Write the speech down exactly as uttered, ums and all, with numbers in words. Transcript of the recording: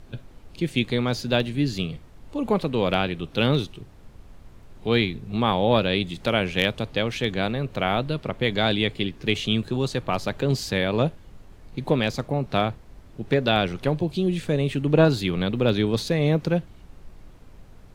que fica em uma cidade vizinha. Por conta do horário e do trânsito, foi uma hora aí de trajeto até eu chegar na entrada para pegar ali aquele trechinho que você passa a cancela e começa a contar o pedágio, que é um pouquinho diferente do Brasil, né? Do Brasil você entra,